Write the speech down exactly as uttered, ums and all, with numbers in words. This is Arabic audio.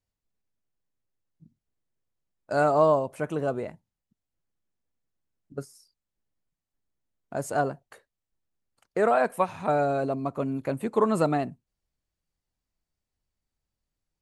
اه آه، بشكل غبي يعني. بس اسالك، ايه رايك، صح، آه، لما كان كان في كورونا زمان،